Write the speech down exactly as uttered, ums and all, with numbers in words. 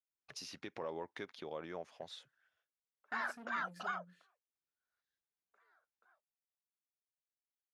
participer pour la World Cup qui aura lieu en France. Excellent, excellent.